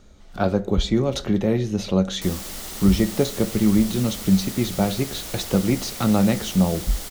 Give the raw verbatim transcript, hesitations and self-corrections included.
Adequació als criteris de selecció: projectes que prioritzen els principis bàsics establits en l'annex nou.